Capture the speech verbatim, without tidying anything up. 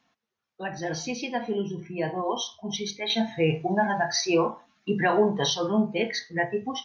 L'exercici de filosofia dos consisteix a fer una redacció i preguntes sobre un text de tipus